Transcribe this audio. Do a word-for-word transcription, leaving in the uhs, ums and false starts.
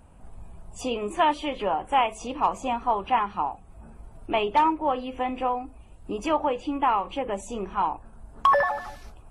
请测试者在起跑线后站好。每当过一分钟，你就会听到这个信号。